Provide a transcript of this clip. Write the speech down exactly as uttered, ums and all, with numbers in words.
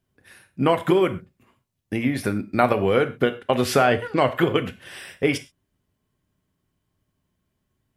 Not good. He used another word, but I'll just say not good. He's